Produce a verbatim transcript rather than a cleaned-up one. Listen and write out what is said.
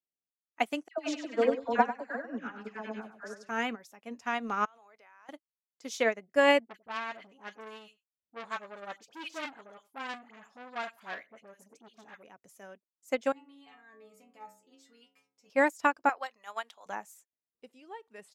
I think that we should really pull back the curtain on becoming a first-time or second-time mom or dad to share the good, the bad, and the ugly. We'll have a little education, a little fun, and a whole lot of heart that goes into each and every episode. So join me and our amazing guests each week to hear us talk about what no one told us. If you like this